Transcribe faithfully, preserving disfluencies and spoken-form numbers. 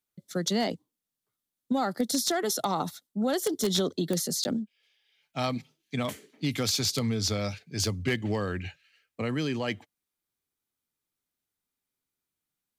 for today. Mark, to start us off, what is a digital ecosystem? Um, you know, ecosystem is a is a big word, but I really like